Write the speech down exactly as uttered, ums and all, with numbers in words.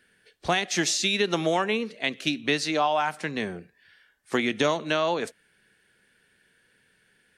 Plant your seed in the morning and keep busy all afternoon, for you don't know if